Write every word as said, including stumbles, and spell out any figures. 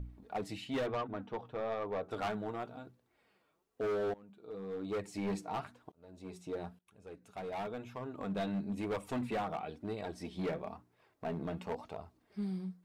als ich hier war, meine Tochter war drei Monate alt und äh, jetzt sie ist acht und dann sie ist hier seit drei Jahren schon und dann sie war fünf Jahre alt, ne, als sie hier war, mein, meine Tochter. Hm.